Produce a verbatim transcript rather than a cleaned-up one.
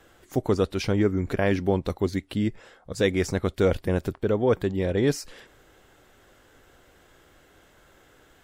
fokozatosan jövünk rá, és bontakozik ki az egésznek a történetet. Például volt egy ilyen rész,